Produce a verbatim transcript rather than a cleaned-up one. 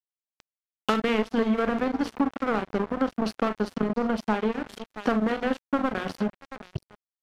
A més, l'alliberament descontrolat d'algunes mascotes d'algunes àrees també n'és una amenaça.